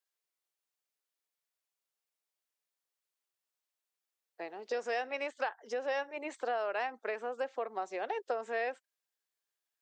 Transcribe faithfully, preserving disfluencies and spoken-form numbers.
Bueno, yo soy administra yo soy administradora de empresas de formación, entonces